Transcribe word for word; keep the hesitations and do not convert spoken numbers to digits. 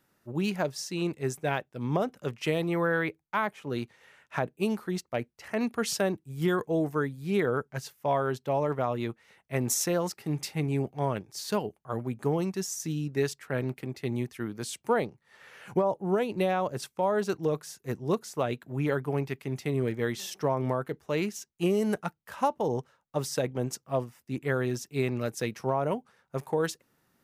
we have seen is that the month of January actually had increased by ten percent year over year as far as dollar value, and sales continue on. So are we going to see this trend continue through the spring? Well, right now, as far as it looks, it looks like we are going to continue a very strong marketplace in a couple of segments of the areas in, let's say, Toronto, of course,